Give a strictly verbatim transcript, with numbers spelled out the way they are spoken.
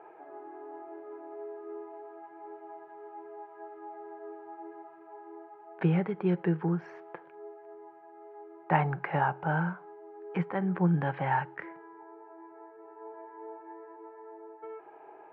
Werde dir bewusst, dein Körper ist ein Wunderwerk.